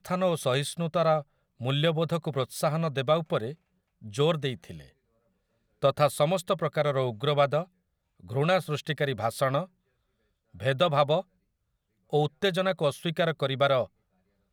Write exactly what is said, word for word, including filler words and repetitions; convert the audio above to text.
ସହାବସ୍ଥାନ ଓ ସହିଷ୍ଣୁତାର ମୂଲ୍ୟବୋଧକୁ ପ୍ରୋତ୍ସାହନ ଦେବା ଉପରେ ଜୋର୍ ଦେଇଥିଲେ, ତଥା ସମସ୍ତ ପ୍ରକାରର ଉଗ୍ରବାଦ, ଘୃଣା ସୃଷ୍ଟିକାରୀ ଭାଷଣ, ଭେଦଭାବ ଓ ଉତ୍ତେଜନାକୁ ଅସ୍ୱୀକାର କରିବାର